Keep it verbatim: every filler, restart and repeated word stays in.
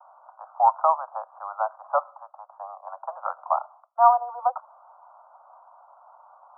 before COVID hit, she was actually substitute teaching in a kindergarten class. Melanie, we look